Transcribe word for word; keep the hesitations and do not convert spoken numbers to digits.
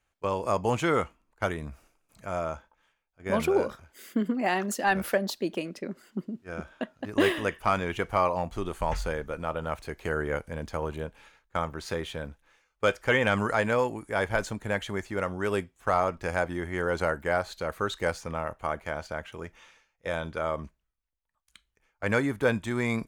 Well, uh, bonjour, Karine. Uh, again, Bonjour. uh, Yeah, I'm I'm uh, French speaking too. yeah, like like Panu, je parle un peu de français, but not enough to carry a, an intelligent conversation. But Karine, I'm I know I've had some connection with you, and I'm really proud to have you here as our guest, our first guest in our podcast, actually. And um, I know you've done doing